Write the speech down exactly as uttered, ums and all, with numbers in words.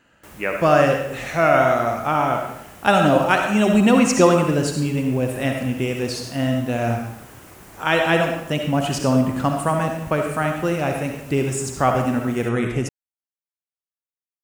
Yep. But uh, uh, I don't know. I, you know, we know he's going into this meeting with Anthony Davis, and uh, I, I don't think much is going to come from it, quite frankly. I think Davis is probably going to reiterate his